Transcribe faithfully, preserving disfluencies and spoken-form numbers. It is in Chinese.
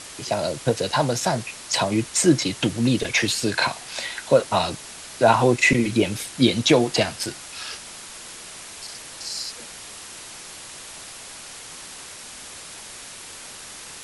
向的特质，他们擅长于自己独立的去思考，或啊、呃，然后去研研究这样子。